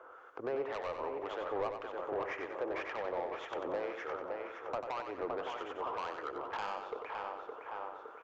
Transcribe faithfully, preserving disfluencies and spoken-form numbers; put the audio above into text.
The maid, however, was interrupted before she had finished telling all this to the Major by finding her mistress behind her in the passage.